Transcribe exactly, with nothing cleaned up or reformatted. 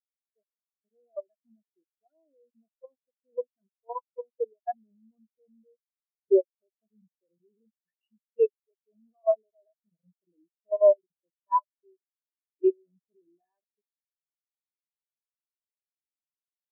Y ahora como que, wow, no conseguimos tampoco, tenía también un montón de, de objetos increíbles, así que yo tengo a valorar a tener un televisor, un portátil, un celular.